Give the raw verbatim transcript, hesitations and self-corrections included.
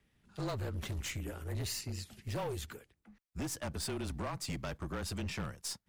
I love having Tim Cheetah on. I just, he's, he's always good. This episode is brought to you by Progressive Insurance.